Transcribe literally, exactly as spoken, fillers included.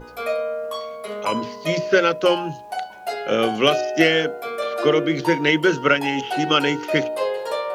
a mstí se na tom vlastně, skoro bych řekl, nejbezbranějším a nejkřehčím